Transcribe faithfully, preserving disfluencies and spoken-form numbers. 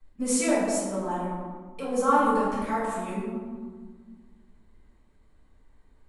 Monsieur, said the latter, it was I who got the card for you.